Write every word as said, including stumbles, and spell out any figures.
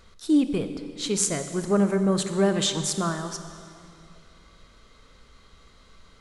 "Keep it," she said with one of her most ravishing smiles.